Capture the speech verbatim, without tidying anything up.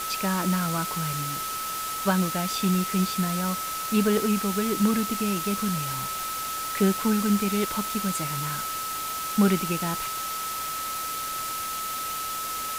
지가 나와 고하니 왕후가 심히 근심하여 입을 의복을 모르드게에게 보내어 그 굵은 데를 벗기고자 하나 모르드게가